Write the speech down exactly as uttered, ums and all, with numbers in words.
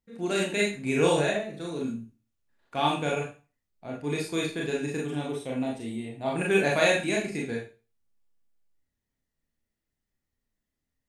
पूरा इनका एक गिरोह है जो काम कर रहा है, और पुलिस को इस पे जल्दी से कुछ ना कुछ करना चाहिए। आपने फिर एफ आई आर किया किसी पे?